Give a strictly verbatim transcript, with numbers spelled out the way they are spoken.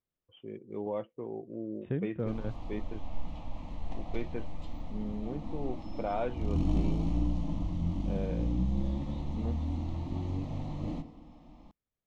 Eu acho o Sempre então, Pacers, né? Pacers, o Pacers muito frágil, assim. É, não,